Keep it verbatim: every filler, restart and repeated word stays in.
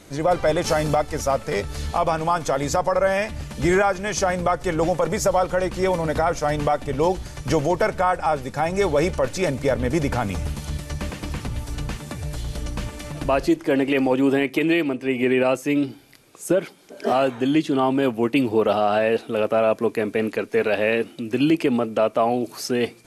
केजरीवाल पहले शाहीन बाग के साथ थे, अब हनुमान चालीसा पढ़ रहे हैं। गिरिराज ने शाहीन बाग के लोगों पर भी सवाल खड़े किए। उन्होंने कहा शाहीन बाग के लोग जो वोटर कार्ड आज दिखाएंगे वही पर्ची एनपीआर में भी दिखानी है। बातचीत करने के लिए मौजूद हैं केंद्रीय मंत्री गिरिराज सिंह। सर, आज दिल्ली चुनाव में वोटिंग हो रहा है, लगातार आप लोग कैंपेन करते रहे। दिल्ली के मतदाताओं से